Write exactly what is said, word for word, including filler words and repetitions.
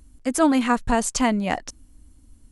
It's only half past ten yet.